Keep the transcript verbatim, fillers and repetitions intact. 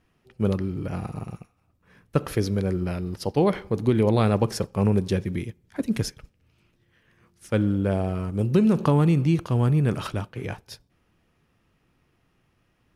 من تقفز من السطوح وتقول لي والله أنا بكسر قانون الجاذبية، حتنكسر. فمن ضمن القوانين دي قوانين الأخلاقيات.